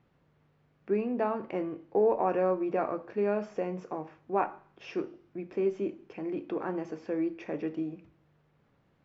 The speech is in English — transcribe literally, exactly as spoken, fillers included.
bringing down an old order without a clear sense of what should replace it can lead to unnecessary tragedy